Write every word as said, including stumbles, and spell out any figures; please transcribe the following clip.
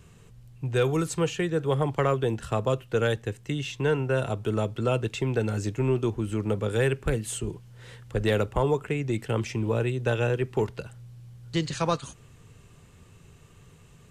د ولسمشرۍ د دوهم پړاو د انتخاباتو د رای تفتیش نن د عبدالله عبدالله د ټیم د ناظرینو د حضور نه بغیر پیل سو. په دې اړه پام وکړئ د اکرام شینواري دغه ریپورت ته. د انتخاباتو